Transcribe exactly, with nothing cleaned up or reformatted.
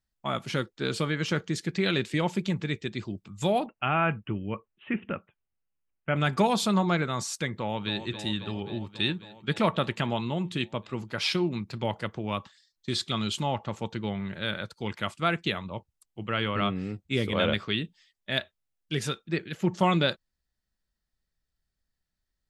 har jag försökt, så har vi försökt diskutera lite, för jag fick inte riktigt ihop. Vad är då syftet? För gasen har man redan stängt av i, i tid och otid. Det är klart att det kan vara någon typ av provokation tillbaka på att Tyskland nu snart har fått igång ett kolkraftverk igen då, och börjar göra mm, egen energi. Eh, liksom, det är fortfarande